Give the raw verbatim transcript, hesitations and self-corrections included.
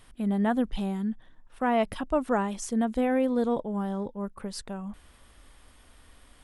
In another pan, fry a cup of rice in a very little oil or Crisco.